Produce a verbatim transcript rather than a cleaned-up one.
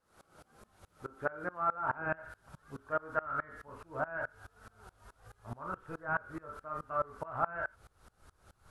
जो चलने वाला है उसका विधान अनेक पशु है, मनुष्य जाति अत्यंत अल्प है,